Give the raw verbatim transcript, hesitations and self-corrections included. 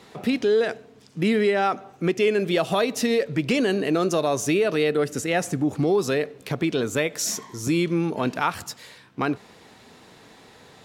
Kapitel, die wir, mit denen wir heute beginnen in unserer Serie durch das erste Buch Mose, Kapitel sechs, sieben und acht. Man